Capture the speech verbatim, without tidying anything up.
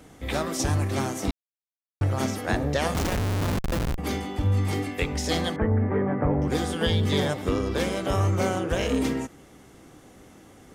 Come Santa Claus, Santa Claus ran down fixing and fixing an oldest reindeer, pulling on the reins.